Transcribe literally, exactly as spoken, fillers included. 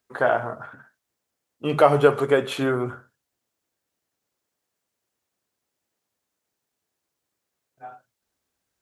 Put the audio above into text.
Carro. Um carro de aplicativo.